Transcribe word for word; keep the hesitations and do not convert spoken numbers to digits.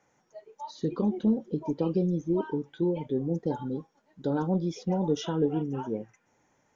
Ce canton était organisé autour de Monthermé dans l'arrondissement de Charleville-Mézières.